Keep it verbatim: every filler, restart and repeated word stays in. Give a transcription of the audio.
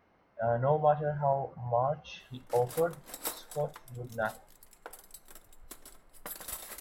Uh, no matter how much he offered, Scott would not.